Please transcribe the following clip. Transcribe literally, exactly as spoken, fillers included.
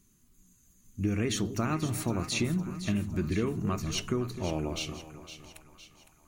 De resultaten falle tsjin en it bedriuw moat in skuld ôflosse.